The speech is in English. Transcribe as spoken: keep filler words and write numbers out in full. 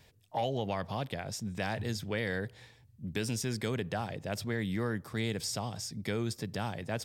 all of our podcasts, that is where businesses go to die. That's where your creative sauce goes to die. That's